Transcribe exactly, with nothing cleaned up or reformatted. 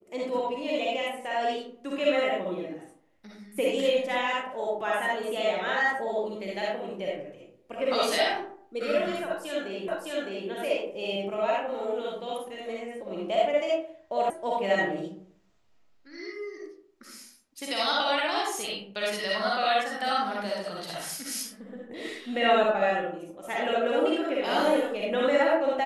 En tu opinión, ya que has estado ahí, ¿tú qué me recomiendas? ¿Seguir en chat o pasar de llamadas o intentar como intérprete? Porque me, o sea, me dieron esa opción de, opción de no sé, eh, probar como unos dos, tres meses como intérprete o, o quedarme ahí. Mm, si te van a pagar más, sí, pero si te van a pagar centavos, mejor quédate con chat. Me van a pagar lo mismo. O sea, lo, lo único que me va, lo que no me va a contar